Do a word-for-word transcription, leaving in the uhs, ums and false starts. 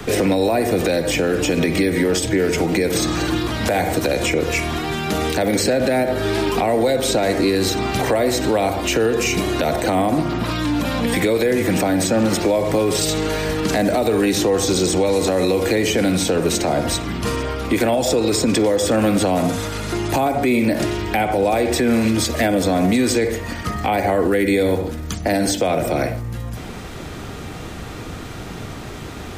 from the life of that church and to give your spiritual gifts back to that church. Having said that, our website is christ rock church dot com. If you go there, you can find sermons, blog posts, and other resources, as well as our location and service times. You can also listen to our sermons on Podbean, Apple iTunes, Amazon Music, iHeartRadio, and Spotify.